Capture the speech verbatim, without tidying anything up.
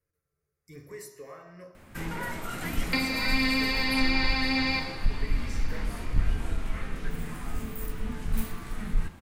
In questo anno